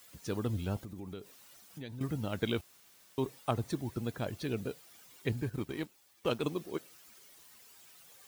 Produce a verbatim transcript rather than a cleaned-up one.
കച്ചവടമില്ലാത്തതുകൊണ്ട് ഞങ്ങളുടെ നാട്ടിലെ അടച്ചുപൂട്ടുന്ന കാഴ്ച കണ്ട് എന്റെ ഹൃദയം തകർന്നു പോയി.